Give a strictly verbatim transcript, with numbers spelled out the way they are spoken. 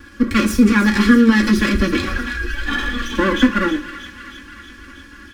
التأسيس على أهم إجراء تدبير. شكرا.